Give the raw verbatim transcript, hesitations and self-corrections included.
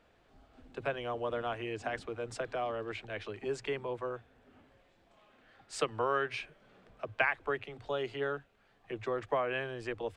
Depending on whether or not he attacks with Insectile or Evolution, actually is game over. Submerge, a back-breaking play here. If George brought it in and he's able to